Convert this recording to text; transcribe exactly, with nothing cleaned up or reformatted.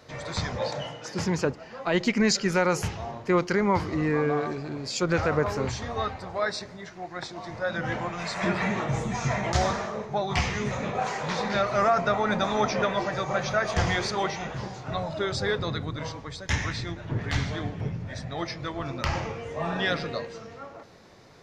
сто сімдесят. сто сімдесят. А які книжки зараз ти отримав і що для тебе це? Получил от Васи книжку, попросил Тинтайлер «Реборный смех». Вот, получил. Действительно рад, довольно давно, очень давно хотел прочитать ее. Мне все очень много кто ее советовал, так вот решил почитать, попросил, привезли. Действительно очень доволен, не ожидал.